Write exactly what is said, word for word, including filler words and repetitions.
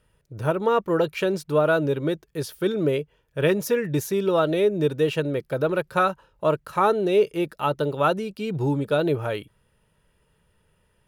धर्मा productions द्वारा निर्मित इस फ़िल्म में रेंसिल डी सिल्वा ने निर्देशन में कदम रखा और खान ने एक आतंकवादी की भूमिका निभाई।